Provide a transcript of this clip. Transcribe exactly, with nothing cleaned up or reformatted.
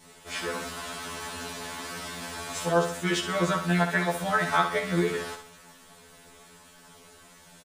As far as the fish goes up now in California, how can you eat it?